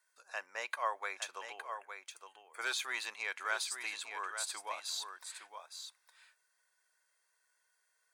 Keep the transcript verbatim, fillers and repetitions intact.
and make our way to the Lord. Our way to the Lord. For this reason he addressed these words to us.